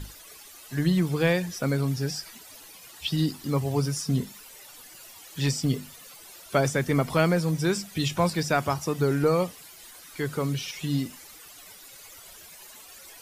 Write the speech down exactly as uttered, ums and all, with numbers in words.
Lui ouvrait sa maison de disques, puis il m'a proposé de signer. J'ai signé. Enfin, ça a été ma première maison de disques, puis je pense que c'est à partir de là que comme je suis...